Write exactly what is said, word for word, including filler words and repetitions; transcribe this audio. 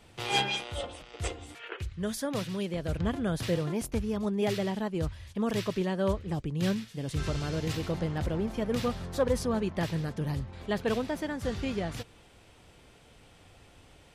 No somos muy de adornarnos, pero en este Día Mundial de la Radio hemos recopilado la opinión de los informadores de COPE en la provincia de Lugo sobre su hábitat natural. Las preguntas eran sencillas.